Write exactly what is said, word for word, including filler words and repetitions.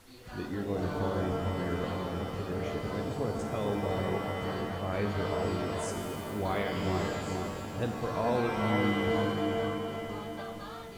that you're going to find on your own entrepreneurship. And I just want to tell my advisor audience why I'm here. And for all of you